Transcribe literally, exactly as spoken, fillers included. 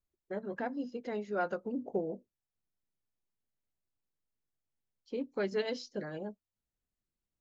Eu nunca vi ficar enjoada com cor. Que coisa estranha.